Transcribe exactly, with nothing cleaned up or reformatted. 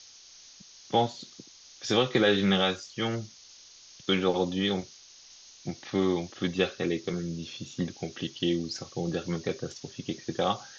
pense, c'est vrai que la génération d'aujourd'hui, on, on peut, on peut dire qu'elle est quand même difficile, compliquée, ou certains vont dire même catastrophique, et cetera.